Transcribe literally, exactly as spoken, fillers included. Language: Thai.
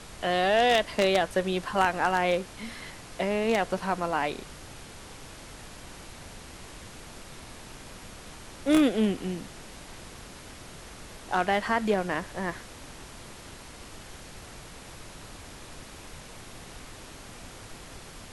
เออเธออยากจะมีพลังอะไรเอออยากจะทำอะไรอืมอืมอืมเอาได้ธาตุเดียวนะอ่ะ